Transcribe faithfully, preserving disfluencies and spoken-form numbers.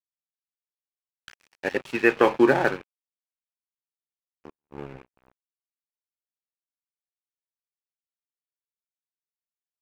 É preciso é procurar.